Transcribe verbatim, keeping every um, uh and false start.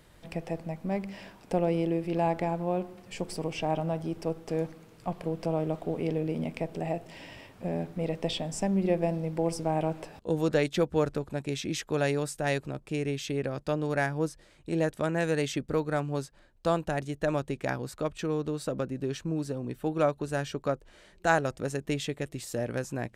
Kedhetnek meg a talaj élővilágával, sokszorosára nagyított apró talajlakó élőlényeket lehet méretesen szemügyre venni, borzvárat. Óvodai csoportoknak és iskolai osztályoknak kérésére a tanórához, illetve a nevelési programhoz, tantárgyi tematikához kapcsolódó szabadidős múzeumi foglalkozásokat, tárlatvezetéseket is szerveznek.